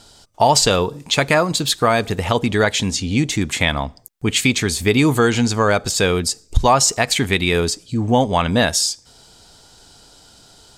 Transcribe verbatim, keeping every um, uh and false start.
Also, check out and subscribe to the Healthy Directions YouTube channel, which features video versions of our episodes plus extra videos you won't want to miss.